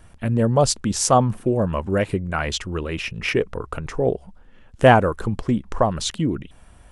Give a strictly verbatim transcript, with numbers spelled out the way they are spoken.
and there must be some form of recognized relationship or control, that or complete promiscuity.